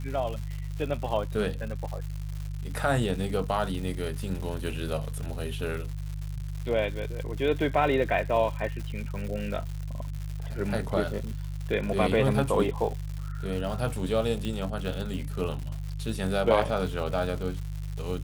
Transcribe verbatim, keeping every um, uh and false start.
知道了，真的不好踢，真的不好踢。你看一眼那个巴黎那个进攻就知道怎么回事了。对对对，我觉得对巴黎的改造还是挺成功的啊，就是太快了。对，姆巴佩他们走以后。对，然后他主教练今年换成恩里克了嘛？之前在巴萨的时候，大家都都